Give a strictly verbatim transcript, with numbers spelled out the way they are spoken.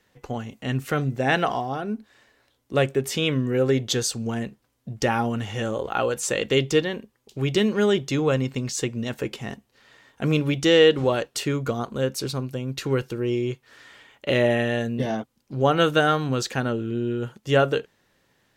point. And from then on, like the team really just went downhill, I would say. They didn't, we didn't really do anything significant. I mean, we did what, two gauntlets or something, two or three. And yeah. one of them was kind of the other.